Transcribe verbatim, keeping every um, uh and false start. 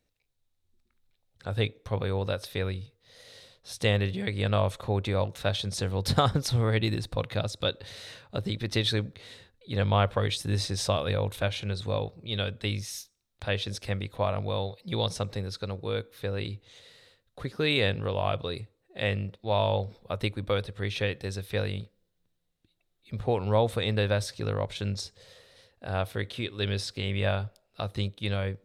I think probably all that's fairly standard, Yogi. I know I've called you old-fashioned several times already this podcast, but I think potentially, you know, my approach to this is slightly old-fashioned as well. You know, these patients can be quite unwell. You want something that's going to work fairly quickly and reliably. And while I think we both appreciate there's a fairly important role for endovascular options uh, for acute limb ischemia, I think, you know,